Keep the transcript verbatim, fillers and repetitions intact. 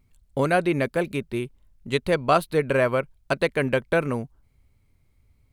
ਉਨ੍ਹਾਂ ਦੀ ਨਕਲ ਕੀਤੀ, ਜਿੱਥੇ ਬੱਸ ਦੇ ਡਰਾਈਵਰ ਅਤੇ ਕੰਡਕਟਰ ਨੂੰ